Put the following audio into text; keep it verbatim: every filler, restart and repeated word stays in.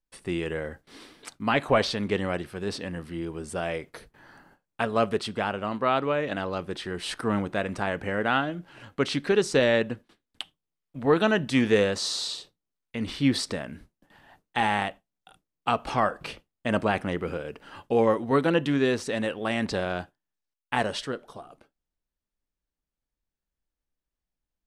theater. My question getting ready for this interview was like, I love that you got it on Broadway, and I love that you're screwing with that entire paradigm. But you could have said, we're going to do this in Houston at a park in a black neighborhood, or we're going to do this in Atlanta at a strip club.